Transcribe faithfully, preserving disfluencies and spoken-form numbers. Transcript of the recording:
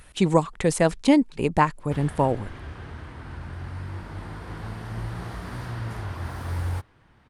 She rocked herself gently backward and forward.